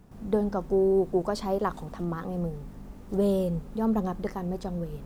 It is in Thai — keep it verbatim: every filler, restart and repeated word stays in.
เดินกับกูกูก็ใช้หลักของธรรมะไงมึงเวรย่อมระงับด้วยการไม่จองเวร